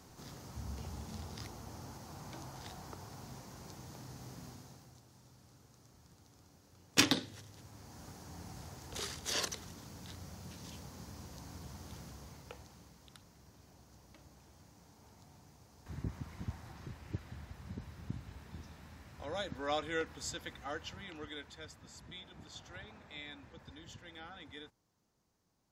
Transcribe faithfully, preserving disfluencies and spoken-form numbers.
Alright, we're out here at Pacific Archery and we're going to test the speed of the string and put the new string on and get it